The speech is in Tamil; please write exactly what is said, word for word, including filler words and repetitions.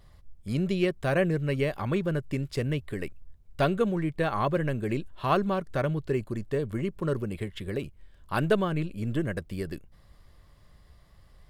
இந்திய தர நிர்ணய அமைவனத்தின் சென்னைக் கிளை, தங்கம் உள்ளிட்ட ஆபரணங்களில் ஹால்மார்க் தரமுத்திரை குறித்த விழிப்புணர்வு நிகழ்ச்சிகளை அந்தமானில் இன்று நடத்தியது.